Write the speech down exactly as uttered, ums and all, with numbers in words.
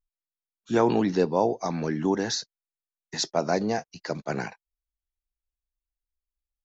Hi ha un ull de bou amb motllures, espadanya i campanar.